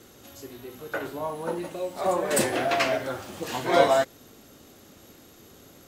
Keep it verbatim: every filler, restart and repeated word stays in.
So did they put those long-winded folks? Oh, yeah. I feel like